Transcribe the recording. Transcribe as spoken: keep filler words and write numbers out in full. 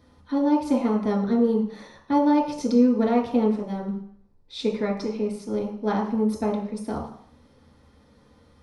I like to have them. I mean, I like to do what I can for them," she corrected hastily, laughing in spite of herself.